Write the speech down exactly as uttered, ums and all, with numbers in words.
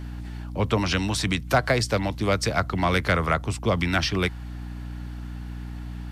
o tom, že musí byť taká istá motivácia, ako má lekár v Rakúsku, aby naši lekári